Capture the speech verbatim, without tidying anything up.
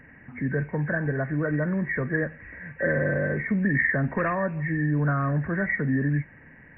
per comprendere la figura di D'Annunzio, che eh, subisce ancora oggi una, un processo di rivisitazione